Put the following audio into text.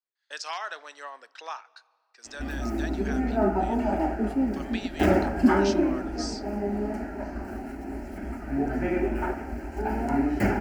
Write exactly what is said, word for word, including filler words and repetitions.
It's harder when you're on the clock, because then there's, then you have people waiting. For me, being a commercial artist.